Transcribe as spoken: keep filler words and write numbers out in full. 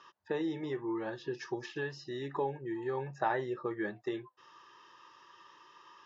非裔秘鲁人是厨师、洗衣工、女佣、杂役和园丁。